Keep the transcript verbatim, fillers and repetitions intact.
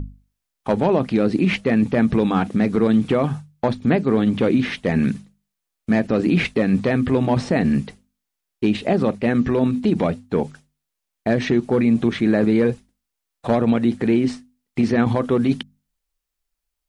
Ha valaki az Isten templomát megrontja, azt megrontja Isten, mert az Isten temploma szent, és ez a templom ti vagytok. Első Korintusi levél, harmadik rész, tizenhatodik